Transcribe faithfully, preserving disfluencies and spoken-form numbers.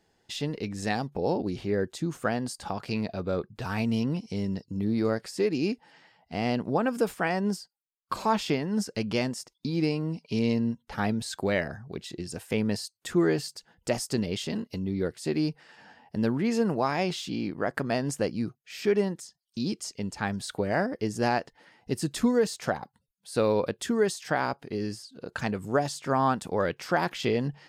Example, we hear two friends talking about dining in New York City, and one of the friends cautions against eating in Times Square, which is a famous tourist destination in New York City. And the reason why she recommends that you shouldn't eat in Times Square is that it's a tourist trap. So a tourist trap is a kind of restaurant or attraction